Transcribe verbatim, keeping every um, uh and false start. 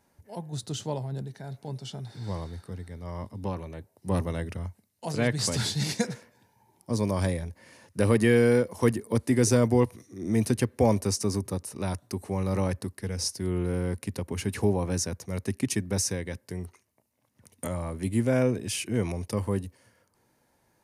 augusztus valahanyadikán pontosan. Valamikor, igen, a, a Barbaneg, Barbanegra. Az track, is biztos, igen. Azon a helyen. De hogy, hogy ott igazából, mint hogyha pont ezt az utat láttuk volna rajtuk keresztül kitapos, hogy hova vezet. Mert egy kicsit beszélgettünk a Vigivel, és ő mondta, hogy